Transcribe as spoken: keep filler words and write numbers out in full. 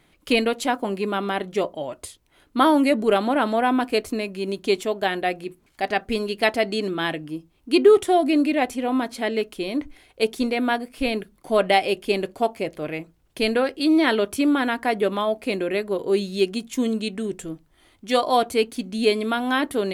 kendo chako ngima mar joot, maonge bura moro amora maketnegi nikech ogandagi kata pinygi kata din margi. Giduto gin gi ratiro machal e kend, e kinde mag kend koda e kend kokethore. Kendo inyalo tim mana ka joma okendorego oyie gi chunygi duto. Joot e kidieny ma ng'ato